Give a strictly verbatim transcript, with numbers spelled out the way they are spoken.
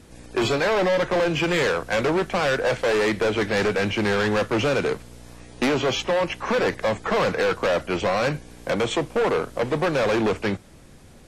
is an aeronautical engineer and a retired F A A designated engineering representative. He is a staunch critic of current aircraft design and a supporter of the Brunelli lifting.